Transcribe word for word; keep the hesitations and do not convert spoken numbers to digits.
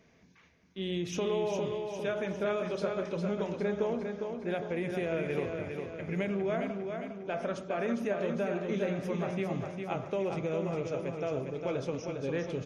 y solo, solo se ha centrado en dos aspectos muy concretos de la experiencia del Oscar. En primer lugar, la transparencia total y la información a todos y cada uno de los afectados de cuáles son sus derechos